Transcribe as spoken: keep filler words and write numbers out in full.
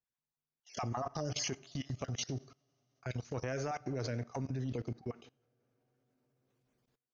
Shamarpa schickt Yi Wan Chuk eine Vorhersage über seine kommende Wiedergeburt.